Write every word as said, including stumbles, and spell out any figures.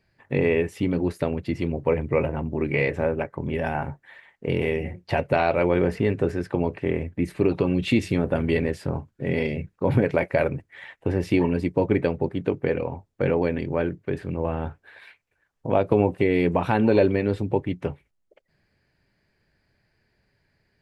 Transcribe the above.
Eh, sí me gusta muchísimo, por ejemplo, las hamburguesas, la comida eh, chatarra o algo así, entonces como que disfruto muchísimo también eso, eh, comer la carne. Entonces sí, uno es hipócrita un poquito, pero, pero bueno, igual pues uno va, va como que bajándole al menos un poquito.